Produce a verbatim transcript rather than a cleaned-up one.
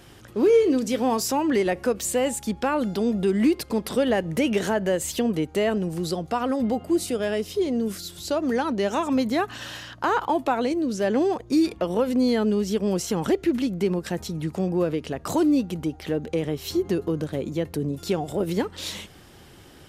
Oui, nous irons ensemble et la COP seize qui parle donc de lutte contre la dégradation des terres. Nous vous en parlons beaucoup sur R F I et nous sommes l'un des rares médias à en parler. Nous allons y revenir. Nous irons aussi en République démocratique du Congo avec la chronique des clubs R F I de Audrey Yatoni qui en revient.